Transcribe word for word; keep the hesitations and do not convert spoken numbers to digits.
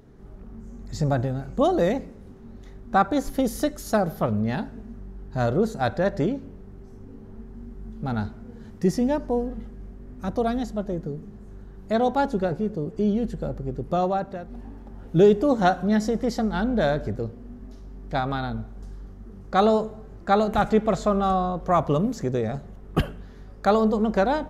Disimpan di mana? Boleh. Tapi fisik servernya harus ada di mana? Di Singapura. Aturannya seperti itu. Eropa juga gitu, E U juga begitu. Bawa data. Lo itu haknya citizen Anda gitu. Keamanan. Kalau kalau tadi personal problems gitu ya. Kalau untuk negara